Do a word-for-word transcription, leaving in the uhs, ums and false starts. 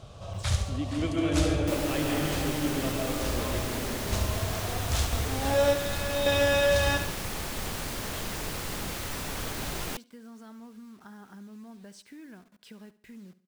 Die Knüppel J'étais dans un moment, un, un moment de bascule qui aurait pu ne